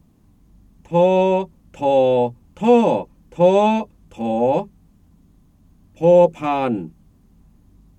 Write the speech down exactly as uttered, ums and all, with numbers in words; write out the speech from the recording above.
ทททททพอพาน